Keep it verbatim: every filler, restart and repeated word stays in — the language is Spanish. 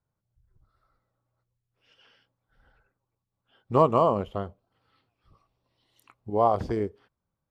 No, no, está. Guau, sí.